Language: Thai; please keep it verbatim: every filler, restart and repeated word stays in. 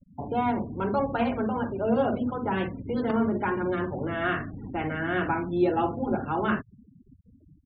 แจ้งมันต้องเป๊ะมันต้องเออพี่เข้าใจซึ่งแสดงว่าเป็นการทำงานของนาแต่นาบางทีเราพูดกับเขาอ่ะ